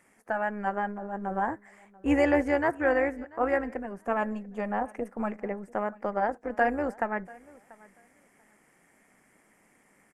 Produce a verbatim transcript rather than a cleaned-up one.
Estaba nada, nada, nada. Y de los Jonas Brothers, obviamente me gustaba Nick Jonas, que es como el que le gustaba a todas, pero también me gustaba